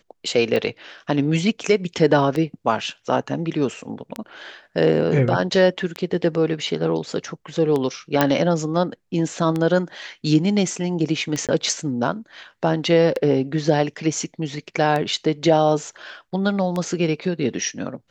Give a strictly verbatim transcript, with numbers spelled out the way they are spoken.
şeyleri. Hani müzikle bir tedavi var. Zaten biliyorsun bunu. Ee, Evet. bence Türkiye'de de böyle bir şeyler olsa çok güzel olur. Yani en azından insanların yeni neslin gelişmesi açısından bence e, güzel klasik müzikler, işte caz bunların olması gerekiyor diye düşünüyorum.